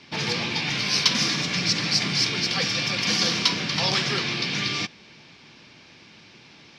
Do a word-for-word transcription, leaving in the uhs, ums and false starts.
Squeeze, squeeze, squeeze, tight, tight, tight, tight, all the way through.